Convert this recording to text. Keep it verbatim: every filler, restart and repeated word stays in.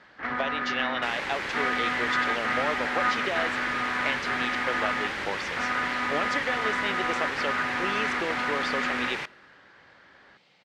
Inviting Janelle and I out to her acreage to learn more about what she does and to meet her lovely horses. Once you're done listening to this episode, please go to our social media